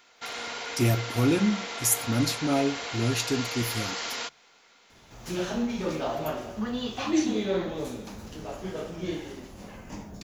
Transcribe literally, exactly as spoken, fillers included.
Der Pollen ist manchmal leuchtend gefärbt.